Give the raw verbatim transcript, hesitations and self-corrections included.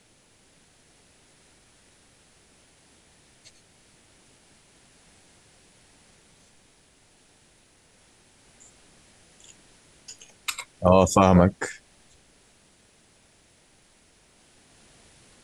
اه فاهمك.